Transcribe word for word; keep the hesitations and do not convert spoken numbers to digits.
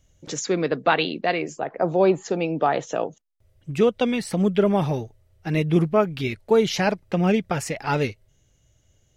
to swim with a buddy. That is like avoid swimming by yourself. જો તમે સમુદ્રમાં હો અને દુર્ભાગ્યે કોઈ શાર્ક તમારી પાસે આવે